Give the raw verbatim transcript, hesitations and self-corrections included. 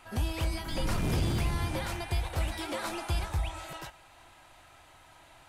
मैं लवली हो गई नाम तेरा उड़ के नाम तेरा